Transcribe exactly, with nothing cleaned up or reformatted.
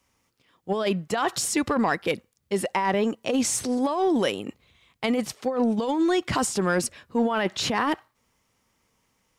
Well, a Dutch supermarket is adding a slow lane, and it's for lonely customers who want to chat